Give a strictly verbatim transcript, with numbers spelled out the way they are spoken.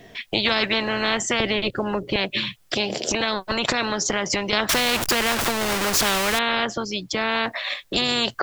Y yo ahí viendo una serie y como que, que la única demostración de afecto era como los abrazos y ya, y